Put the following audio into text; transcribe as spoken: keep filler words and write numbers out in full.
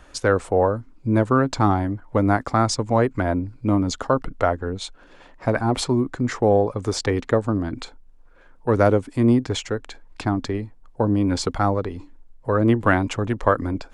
Therefore, never a time when that class of white men, known as carpetbaggers, had absolute control of the state government, or that of any district, county, or municipality, or any branch or department